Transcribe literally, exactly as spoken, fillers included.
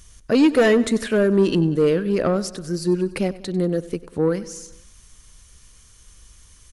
"Are you going to throw me in there?" he asked of the Zulu captain in a thick voice.